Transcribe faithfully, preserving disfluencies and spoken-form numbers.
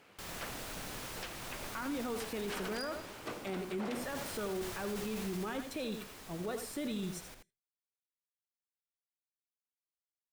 I'm your host, Kenny Severo, and in this episode, I will give you my take on what cities